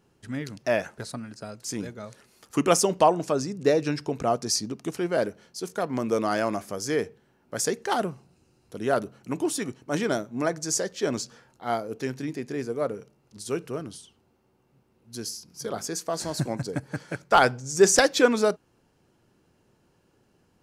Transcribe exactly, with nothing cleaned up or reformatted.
mesmo? É. Personalizado. Sim. Legal. Fui pra São Paulo, não fazia ideia de onde comprar o tecido, porque eu falei, velho, se eu ficar mandando a Elna fazer, vai sair caro, tá ligado? Eu não consigo. Imagina, um moleque de dezessete anos, ah, eu tenho trinta e três agora, dezoito anos? Sei lá, vocês façam as contas aí. Tá, dezessete anos a...